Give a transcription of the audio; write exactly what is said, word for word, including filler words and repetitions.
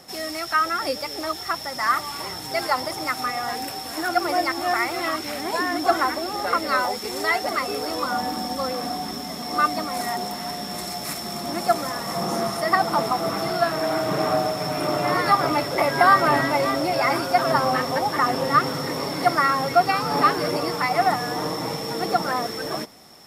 Chứ nếu có nó thì chắc nó khóc tay đã. Chứ gần tới sinh nhật mày rồi, chúc mày sinh nhật vui vẻ ha. Nói chung là cũng không ngờ chuyện đấy cái này nhưng mà người mong cho mày là nói chung là sẽ thấy hồng hồng chứ. Nói chung là mày cũng đẹp đó mà mày như vậy thì chắc là hạnh phúc cuộc đời rồi đó. Nói chung là cố gắng bảo dưỡng thì sức khỏe là nói chung là